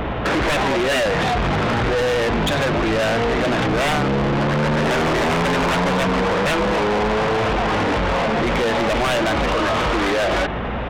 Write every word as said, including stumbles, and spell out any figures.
y facilidades, eh, mucha seguridad en la ciudad, tenemos unas cosas importantes y que sigamos adelante con esta actividad.